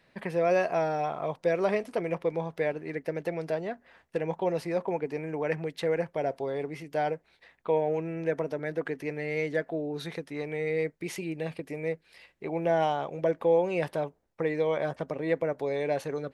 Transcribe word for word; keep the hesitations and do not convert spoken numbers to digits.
que se va a, a hospedar la gente, también nos podemos hospedar directamente en montaña. Tenemos conocidos como que tienen lugares muy chéveres para poder visitar, como un departamento que tiene jacuzzi, que tiene piscinas, que tiene eh, una, un balcón y hasta freidor, hasta parrilla para poder hacer una